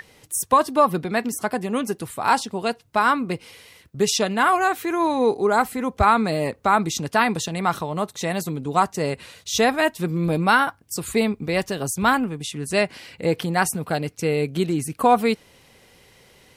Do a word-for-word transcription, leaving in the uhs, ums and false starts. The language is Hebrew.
צפות בו, ובאמת משחק הדיינות זה תופעה שקורית פעם ב... בשנה, אולי אפילו, אולי אפילו פעם, פעם בשנתיים, בשנים האחרונות, כשאין איזו מדורת שבט, ובמה צופים ביתר הזמן, ובשביל זה כינסנו כאן את גילי איזיקוביץ'.